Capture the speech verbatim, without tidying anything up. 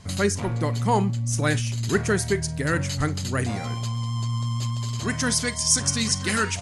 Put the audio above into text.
facebook.com slash retrospect garage punk radio. Retrospect sixties Garage